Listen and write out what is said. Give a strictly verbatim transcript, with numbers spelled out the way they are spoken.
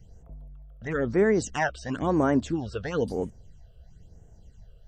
There are various apps and online tools available